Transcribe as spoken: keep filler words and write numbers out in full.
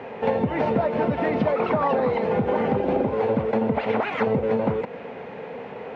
Respect to the D J Charlie.